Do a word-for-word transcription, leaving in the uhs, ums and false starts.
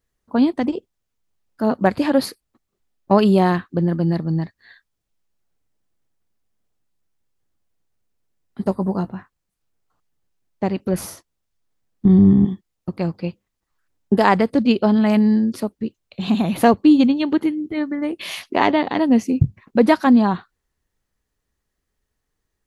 Pokoknya tadi ke berarti harus oh iya, bener bener bener. Untuk ke buku apa? Cari plus. Hmm, oke oke. Nggak ada tuh di online Shopee. Hehe, Shopee jadi nyebutin tuh beli. Nggak ada, ada nggak sih? Bajakan ya?